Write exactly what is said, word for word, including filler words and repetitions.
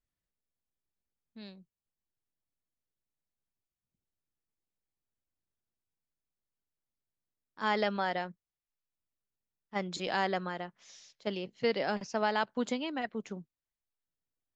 हम्म। आलमारा। हाँ जी, आलमारा। चलिए फिर अ, सवाल आप पूछेंगे मैं पूछूं?